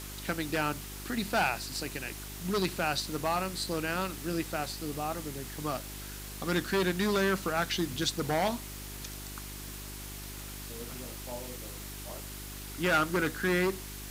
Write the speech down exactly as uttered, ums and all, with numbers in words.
coming down pretty fast. It's like in a really fast to the bottom, slow down, really fast to the bottom, and then come up. I'm going to create a new layer for actually just the ball. So are you going to follow the mark? Yeah, I'm going to create